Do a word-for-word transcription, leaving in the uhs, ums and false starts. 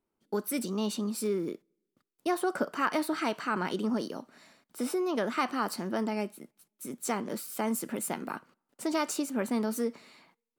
我自己内心是要说可怕，要说害怕嘛，一定会有，只是那个害怕的成分大概只只占了 百分之三十 吧，剩下 百分之七十 都是